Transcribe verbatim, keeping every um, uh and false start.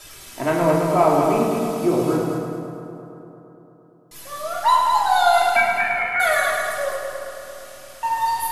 And I know if you follow me, you'll hurt me.